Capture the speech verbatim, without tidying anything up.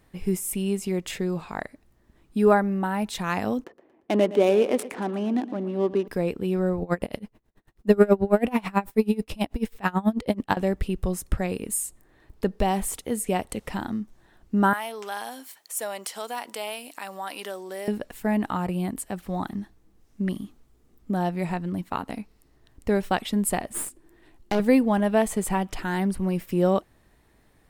who sees your true heart. You are my child, and a day is coming when you will be greatly rewarded. The reward I have for you can't be found in other people's praise. The best is yet to come. My love, so until that day, I want you to live for an audience of one, me. Love, your Heavenly Father. The reflection says, every one of us has had times when we feel